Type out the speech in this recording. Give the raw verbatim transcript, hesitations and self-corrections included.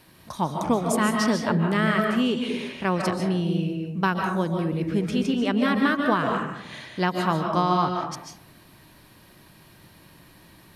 ของโครงสร้างเชิงอำนาจที่เราจะมีบางคนอยู่ในพื้นที่ที่มีอำนาจมากกว่าแล้วเขาก็